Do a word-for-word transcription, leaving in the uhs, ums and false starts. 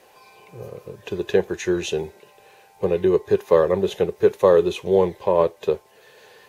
uh, to the temperatures and when I do a pit fire. And I'm just going to pit fire this one pot uh,